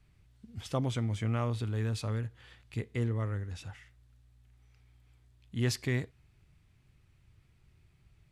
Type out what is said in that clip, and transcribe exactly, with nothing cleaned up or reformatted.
estamos emocionados de la idea de saber que Él va a regresar. Y es que